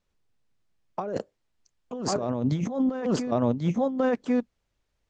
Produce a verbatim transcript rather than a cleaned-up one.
あれ、どうですかあの、日本の野球、あの、日本の野球